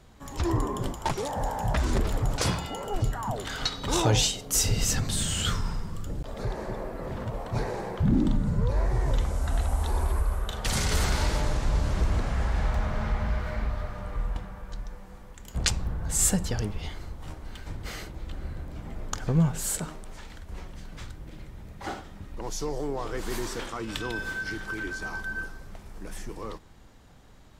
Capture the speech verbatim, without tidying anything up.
Oh, j'y étais, ça me saoule. Ça t'y arrivé. Vraiment ça. Quand Sauron a révélé sa trahison, j'ai pris les armes. La fureur.